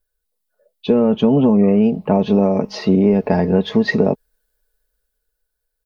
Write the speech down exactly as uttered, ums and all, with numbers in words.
这种种原因导致了企业改革初期的